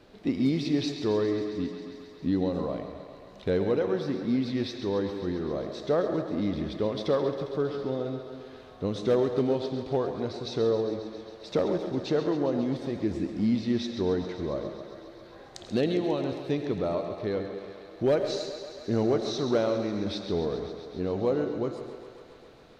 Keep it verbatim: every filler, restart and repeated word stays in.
the easiest story you want to write. Okay, whatever's the easiest story for you to write. Start with the easiest. Don't start with the first one. Don't start with the most important necessarily. Start with whichever one you think is the easiest story to write. And then you want to think about, okay, what's, you know, what's surrounding this story? You know, what, what's,